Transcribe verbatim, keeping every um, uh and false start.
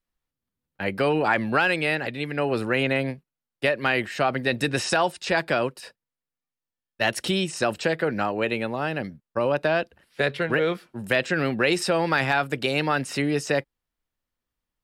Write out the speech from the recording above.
I go, I'm running in. I didn't even know it was raining. Get my shopping done. Did the self-checkout. That's key. Self-checkout, not waiting in line. I'm pro at that. Veteran Ra- move. Veteran move. Race home. I have the game on Sirius X